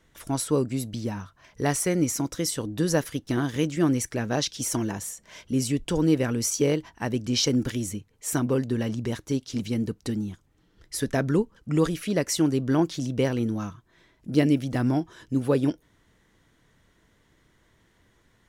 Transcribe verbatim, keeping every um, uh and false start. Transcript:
François-Auguste Billard. La scène est centrée sur deux Africains réduits en esclavage qui s'enlacent, les yeux tournés vers le ciel avec des chaînes brisées, symbole de la liberté qu'ils viennent d'obtenir. Ce tableau glorifie l'action des Blancs qui libèrent les Noirs. Bien évidemment, nous voyons